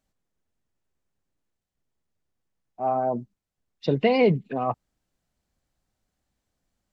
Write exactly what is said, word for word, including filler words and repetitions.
आ, चलते हैं। आ,